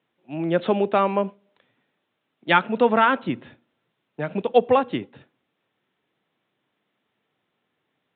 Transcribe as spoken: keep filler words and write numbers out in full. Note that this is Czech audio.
něco mu tam, nějak mu to vrátit, nějak mu to oplatit.